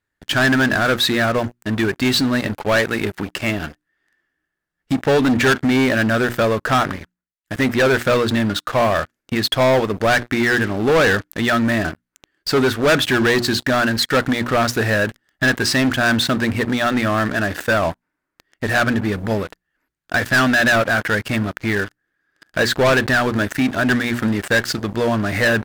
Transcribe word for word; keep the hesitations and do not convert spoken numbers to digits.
a Chinaman out of Seattle, and do it decently and quietly if we can. He pulled and jerked me, and another fellow caught me. I think the other fellow's name is Carr. He is tall with a black beard and a lawyer, a young man. So this Webster raised his gun and struck me across the head, and at the same time something hit me on the arm, and I fell. It happened to be a bullet. I found that out after I came up here. I squatted down with my feet under me from the effects of the blow on my head,